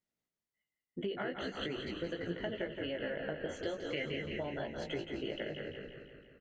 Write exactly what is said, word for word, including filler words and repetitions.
The Arch Street was a competitor theatre of the still-standing Walnut Street Theatre.